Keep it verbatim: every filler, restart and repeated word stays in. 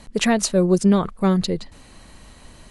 The transfer was not granted.